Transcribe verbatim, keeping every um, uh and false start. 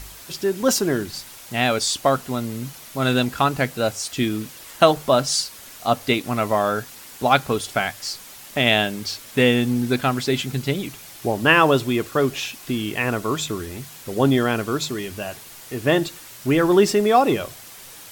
interested listeners. Yeah, it was sparked when one of them contacted us to help us update one of our blog post facts. And then the conversation continued. Well, now as we approach the anniversary, the one-year anniversary of that event, we are releasing the audio.